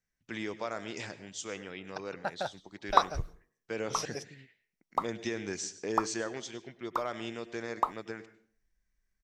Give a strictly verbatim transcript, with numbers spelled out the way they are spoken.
cumplió para mí un sueño y no duerme, eso es un poquito irónico, pero ¿me entiendes? Eh, sería como un sueño cumplido para mí no tener, no tener